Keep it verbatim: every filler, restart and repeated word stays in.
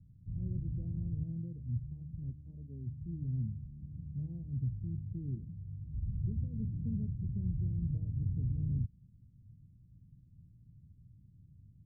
Piloted down, landed, and passed my category C one. Now onto C two. This all was pretty much the same thing, but just with one